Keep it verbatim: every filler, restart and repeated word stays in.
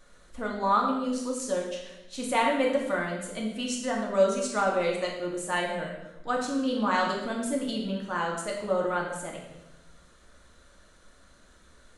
With her long and useless search, she sat amid the ferns and feasted on the rosy strawberries that grew beside her, watching meanwhile the crimson evening clouds that glowed around the city.